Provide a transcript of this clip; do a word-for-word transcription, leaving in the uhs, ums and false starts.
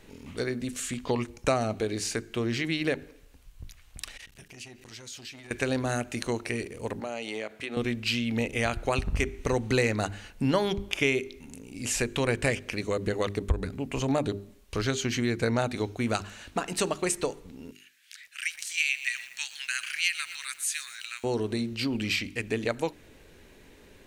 delle difficoltà per il settore civile, perché c'è il processo civile telematico che ormai è a pieno regime e ha qualche problema, non che il settore tecnico abbia qualche problema, tutto sommato il processo civile telematico qui va, ma insomma questo richiede un po' una rielaborazione del lavoro dei giudici e degli avvocati